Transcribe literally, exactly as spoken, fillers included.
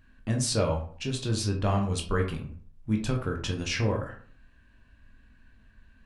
And so, just as the dawn was breaking, we took her to the shore.